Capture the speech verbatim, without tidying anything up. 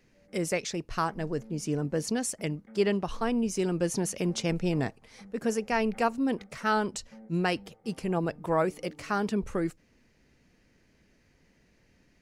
is actually partner with New Zealand Business and get in behind New Zealand Business and champion it. Because again, government can't make economic growth, it can't improve